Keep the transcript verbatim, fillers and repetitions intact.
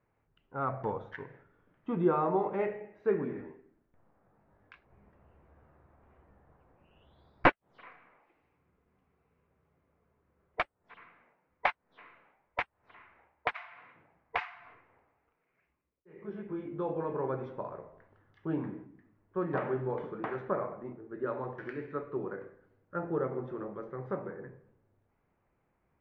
A posto. Chiudiamo e seguiremo. Eccoci qui dopo la prova di sparo. Quindi togliamo i bossoli già sparati, vediamo anche che l'estrattore ancora funziona abbastanza bene.